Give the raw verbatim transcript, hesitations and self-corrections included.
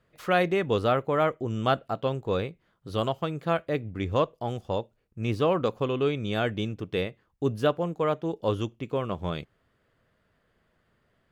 Black Friday বজাৰ কৰাৰ উন্মাদ আতংকই জনসংখ্যাৰ এক বৃহৎ অংশক নিজৰ দখললৈ নিয়াৰ দিনটোতে উদযাপন কৰাটো অযুক্তিকৰ নহয়।